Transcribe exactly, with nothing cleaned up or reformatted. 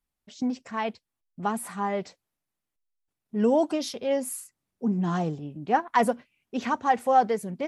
Selbstständigkeit, was halt logisch ist und naheliegend. Ja? Also ich habe halt vorher das und das